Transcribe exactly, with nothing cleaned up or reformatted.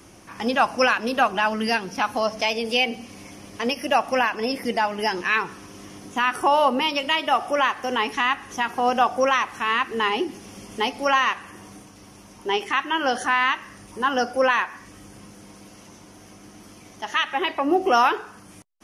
อันนี้ดอกกุหลาบนี่ดอกดาวเรืองชาโคใจเย็นๆอันนี้คือดอกกุหลาบอันนี้คือดาวเรืองอ้าวชาโคแม่อยากได้ดอกกุหลาบตัวไหนครับชาโคดอกกุหลาบครับไหนไหนกุหลาบไหนครับนั่นเลยครับนั่นเลยกุหลาบจะคาบไปให้ประมุขเหรอ